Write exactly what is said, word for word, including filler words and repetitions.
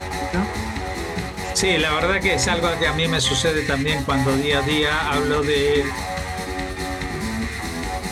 ¿no? Sí, la verdad que es algo que a mí me sucede también cuando día a día hablo de